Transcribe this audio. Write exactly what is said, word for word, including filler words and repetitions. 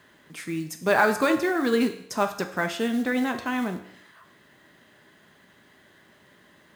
intrigued. But I was going through a really tough depression during that time, and